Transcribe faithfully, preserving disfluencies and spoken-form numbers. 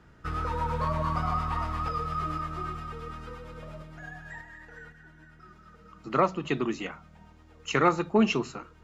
Здравствуйте, друзья! Вчера закончился